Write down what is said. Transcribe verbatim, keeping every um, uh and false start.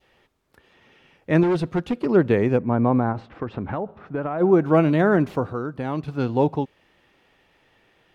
And there was a particular day that my mom asked for some help, that I would run an errand for her down to the local